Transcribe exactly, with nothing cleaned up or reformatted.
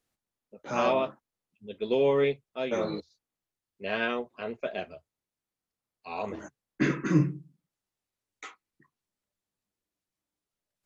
The power and the glory are yours, now and forever. Amen.